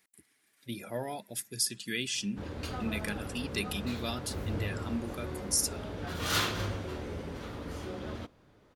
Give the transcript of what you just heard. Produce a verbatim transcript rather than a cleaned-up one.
The Horror of the Situation" in der Galerie der Gegenwart in der Hamburger Kunsthalle.